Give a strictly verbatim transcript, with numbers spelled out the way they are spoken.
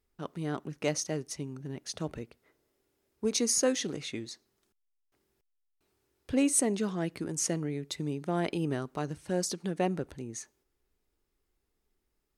help me out with guest editing the next topic, which is social issues. Please send your haiku and senryu to me via email by the first of November, please.